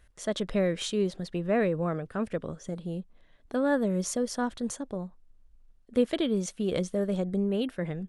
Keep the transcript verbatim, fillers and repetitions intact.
"Such a pair of shoes must be very warm and comfortable," said he. "The leather is so soft and supple." They fitted his feet as though they had been made for him.